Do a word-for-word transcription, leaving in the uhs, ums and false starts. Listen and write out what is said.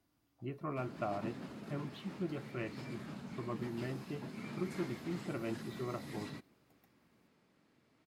Dietro l'altare è un ciclo di affreschi, probabilmente frutto di più interventi sovrapposti.